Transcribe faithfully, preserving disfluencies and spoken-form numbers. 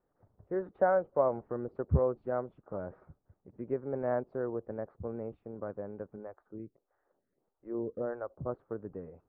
Here's a challenge problem for Mister Pearl's geometry class. If you give him an answer with an explanation by the end of the next week, you'll earn a plus for the day.